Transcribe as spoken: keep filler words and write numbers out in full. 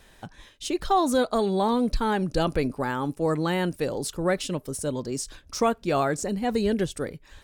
She calls it a long-time dumping ground for landfills, correctional facilities, truck yards, and heavy industry.